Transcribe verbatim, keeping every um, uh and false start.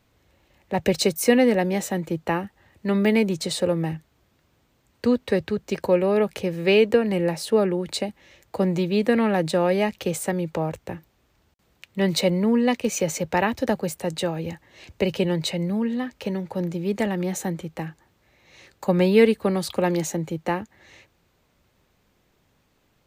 La percezione della mia santità non benedice solo me. Tutto e tutti coloro che vedo nella sua luce condividono la gioia che essa mi porta. Non c'è nulla che sia separato da questa gioia, perché non c'è nulla che non condivida la mia santità. Come io riconosco la mia santità,